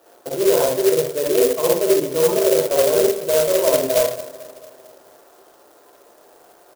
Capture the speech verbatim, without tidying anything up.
Aquí la experiència a un petit nombre de restaurants d'alta qualitat.